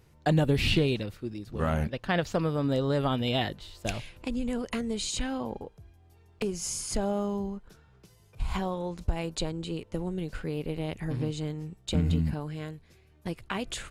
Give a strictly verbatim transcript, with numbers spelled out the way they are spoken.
another shade of who these women right. are. They kind of, some of them, they live on the edge. So, and you know, and the show is so held by Jenji, the woman who created it, her mm-hmm. vision, Jenji mm-hmm. Kohan. Like I, tr